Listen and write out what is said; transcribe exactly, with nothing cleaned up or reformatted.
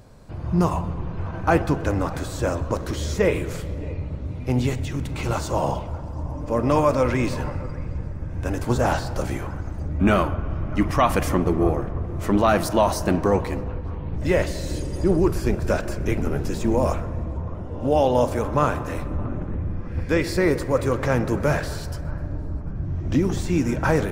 No. I took them not to sell, but to save. And yet you'd kill us all. For no other reason than it was asked of you. No. You profit from the war. From lives lost and broken. Yes. You would think that, ignorant as you are. Wall off your mind, eh? They say it's what your kind do best. Do you see the irony?